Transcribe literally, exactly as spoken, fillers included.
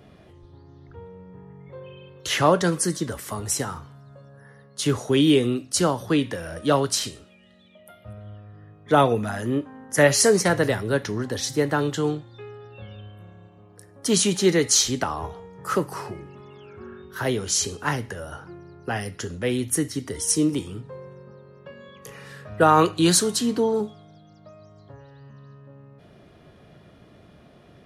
调整自己的方向，去回应教会的邀请。让我们在剩下的两个主日的时间当中，继续借着祈祷、刻苦，还有行爱的来准备自己的心灵，让耶稣基督